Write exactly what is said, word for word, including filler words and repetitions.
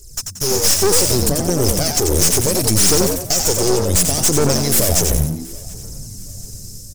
They exclusively partner with factories committed to safe, ethical, and responsible manufacturing.